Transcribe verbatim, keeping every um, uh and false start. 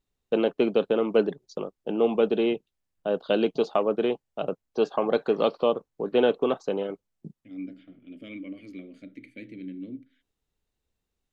انك تقدر تنام بدري. مثلا النوم بدري هتخليك تصحى بدري، هتصحى مركز اكتر، والدنيا هتكون احسن يعني. عندك حق، انا فعلا بلاحظ لو اخدت كفايتي من النوم